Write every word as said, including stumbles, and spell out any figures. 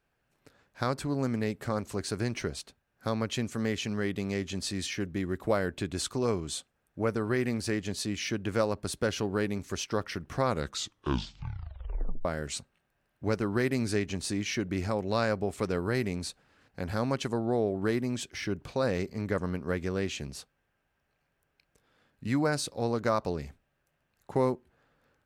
How to eliminate conflicts of interest. How much information rating agencies should be required to disclose. Whether ratings agencies should develop a special rating for structured products as buyers. Whether ratings agencies should be held liable for their ratings, and how much of a role ratings should play in government regulations. U S oligopoly. Quote,